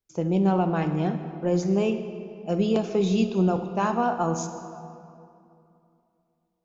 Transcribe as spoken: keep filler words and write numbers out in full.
Testament alemanya, Presley havia afegit una octava als